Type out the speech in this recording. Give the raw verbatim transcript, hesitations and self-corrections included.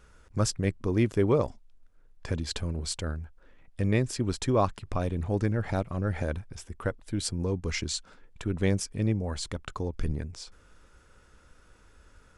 Must make believe they will." Teddy's tone was stern, and Nancy was too occupied in holding her hat on her head as they crept through some low bushes to advance any more skeptical opinions.